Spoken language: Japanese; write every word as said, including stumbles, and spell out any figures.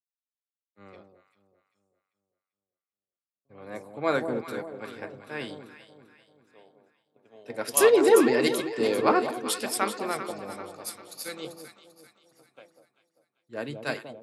うん。でもね、ここまで来るとやっぱりやりたい。てか、普通に全部やりきって、ワークとしてちゃんとなんかもうなんか、普通にやりたい。